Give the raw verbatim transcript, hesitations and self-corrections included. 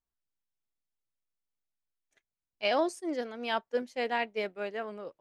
E olsun canım yaptığım şeyler diye böyle onu